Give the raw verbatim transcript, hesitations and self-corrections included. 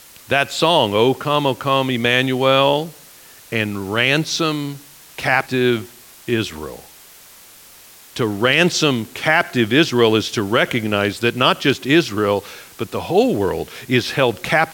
That song, O come, O come, Emmanuel, and ransom captive Israel. To ransom captive Israel is to recognize that not just Israel, but the whole world is held captive